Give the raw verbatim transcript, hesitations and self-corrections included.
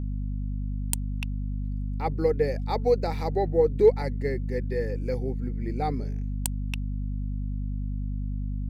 Ablɔɖe abɔda habɔbɔ do age geɖe le hoʋiʋli la me.